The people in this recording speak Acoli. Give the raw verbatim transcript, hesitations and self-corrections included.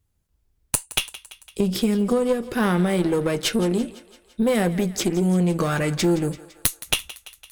I kin godi apar ma i lobo Acholi me abic kilwongo ni got Ajolo.